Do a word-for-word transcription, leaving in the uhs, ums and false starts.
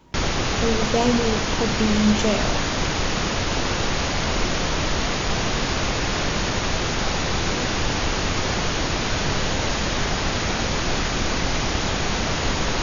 or that you could be in jail.